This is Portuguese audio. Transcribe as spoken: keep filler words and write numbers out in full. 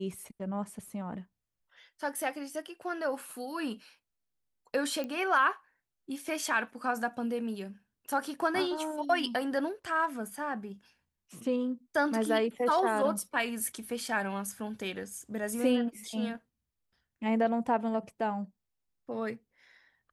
delícia, nossa senhora. Só que você acredita que quando eu fui, eu cheguei lá e fecharam por causa da pandemia. Só que quando a gente foi, Ah, ainda não tava, sabe? sim, Tanto mas que aí só os fecharam. outros países que fecharam as fronteiras. O Brasil ainda Sim, não sim, tinha. ainda não tava em lockdown. Foi.